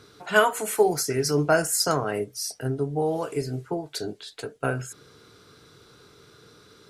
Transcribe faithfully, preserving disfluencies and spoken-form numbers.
Powerful forces on both sides, and the war is important to both.